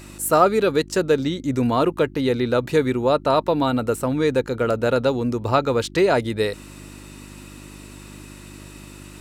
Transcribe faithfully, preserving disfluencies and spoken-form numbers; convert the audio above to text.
ಸಾವಿರ ವೆಚ್ಚದಲ್ಲಿ ಇದು ಮಾರುಕಟ್ಟೆಯಲ್ಲಿ ಲಭ್ಯವಿರುವ ತಾಪಮಾನದ ಸಂವೇದಕಗಳ ದರದ ಒಂದು ಭಾಗವಷ್ಟೇ ಆಗಿದೆ.